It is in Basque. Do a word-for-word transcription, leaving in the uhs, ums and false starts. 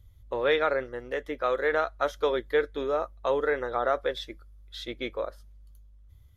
Hogeigarren mendetik aurrera asko ikertu da haurren garapen psikikoaz.